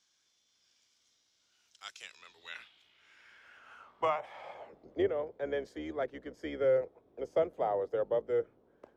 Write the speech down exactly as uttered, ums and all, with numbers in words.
I can't remember where. But, you know, and then see, like you can see the, the sunflowers. They're above the,